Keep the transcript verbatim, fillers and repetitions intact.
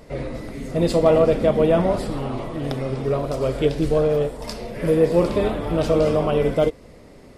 En esos valores que apoyamos y, y nos vinculamos a cualquier tipo de, de deporte, no solo en lo mayoritario.